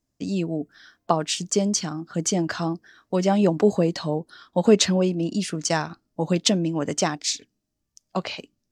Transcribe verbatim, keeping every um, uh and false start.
义务，保持坚强和健康。我将永不回头，我会成为一名艺术家，我会证明我的价值。OK。